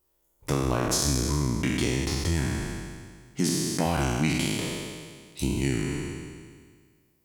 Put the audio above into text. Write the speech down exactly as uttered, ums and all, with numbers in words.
The lights in the room began to dim. His body weakened. He knew